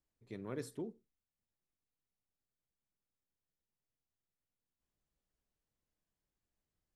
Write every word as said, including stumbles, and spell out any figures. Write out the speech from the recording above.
que no eres tú.